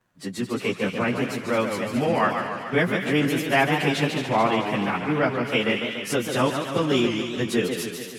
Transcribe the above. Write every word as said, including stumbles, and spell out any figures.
To duplicate their blankets, robes, and more, Barefoot Dreams' fabrication and quality cannot be replicated, so don't believe the dupes.